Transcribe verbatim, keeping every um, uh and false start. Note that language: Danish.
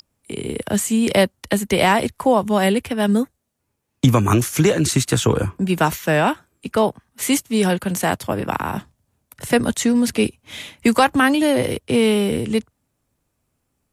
øh, at sige, at altså, det er et kor, hvor alle kan være med. I var mange flere end sidst, jeg så jer? Vi var fyrre i går. Sidst vi holdt koncert, tror vi var femogtyve måske. Vi kunne godt mangle øh, lidt